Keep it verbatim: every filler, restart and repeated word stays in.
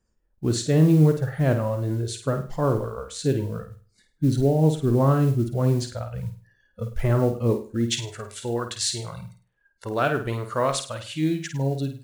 was standing with her hat on in this front parlor or sitting room, whose walls were lined with wainscoting of paneled oak reaching from floor to ceiling, the latter being crossed by huge molded